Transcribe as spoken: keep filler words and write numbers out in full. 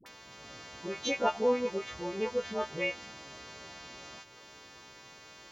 Включи какую-нибудь хуйню посмотреть.